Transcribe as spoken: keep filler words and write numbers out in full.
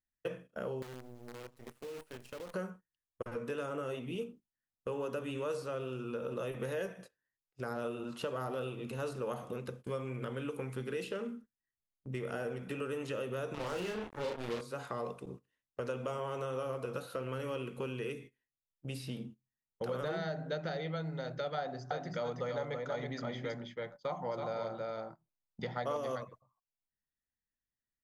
او تليفون في الشبكه، بديلها انا اي بي. هو ده بيوزع ال- الاي بيهات على الشبكه على الجهاز لوحده. انت بتبقى بنعمل له كونفيجريشن، بيبقى مديله رينج اي بيهات معين، هو بيوزعها على طول، بدل بقى ما انا اقعد ادخل مانيوال لكل ايه بي سي. هو ده تمام. ده تقريبا تبع الاستاتيك او الاستاتيك او الدايناميك اي الدايناميك بيز، اي مش بيز، فاكر مش فاكر صح صح ولا؟ ولا دي حاجه ودي اه حاجه؟